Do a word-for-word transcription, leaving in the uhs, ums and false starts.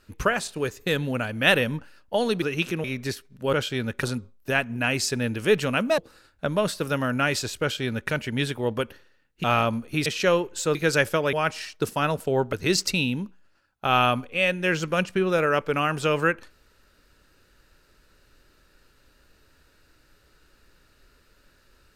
impressed with him when I met him, only because he can, he just, especially in the, wasn't that nice an individual. And I met, and most of them are nice, especially in the country music world, but he, um, he's a show, so because I felt like I watched the Final Four with his team, um, and there's a bunch of people that are up in arms over it.